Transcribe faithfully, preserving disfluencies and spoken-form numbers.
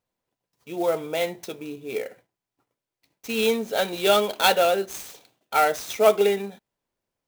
You were meant to be here. Teens and young adults are struggling